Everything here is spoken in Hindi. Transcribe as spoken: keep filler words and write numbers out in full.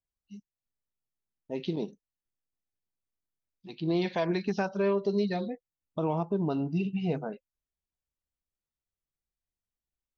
है कि नहीं? लेकिन ये फैमिली के साथ रहे हो तो नहीं जाओगे। और वहां पे मंदिर भी है भाई।